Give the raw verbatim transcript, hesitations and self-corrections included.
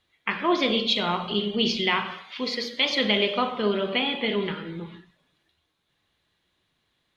A causa di ciò il Wisła fu sospeso dalle coppe europee per un anno.